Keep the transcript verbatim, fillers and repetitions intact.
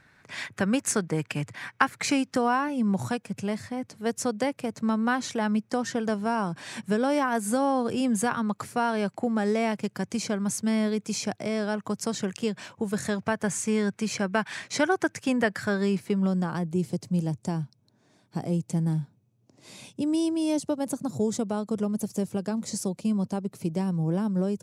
תמיד צודקת, אף כשהיא טועה היא מוחקת לכת וצודקת ממש לאמיתו של דבר, ולא יעזור אם זעם הכפר יקום עליה כקטיש על מסמר, היא תישאר על קוצו של קיר ובחרפת הסיר תישבע, שלא תתקין דג חריף אם לא נעדיף את מילתה האיתנה. אם מי יש במצח נחוש, הברקוד לא מצפצף לה גם כשסורקים אותה בקפידה, מעולם לא